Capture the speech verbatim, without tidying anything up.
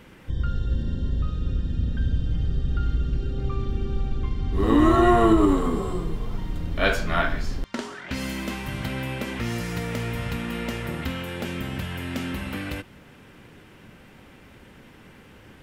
Ooh, that's nice.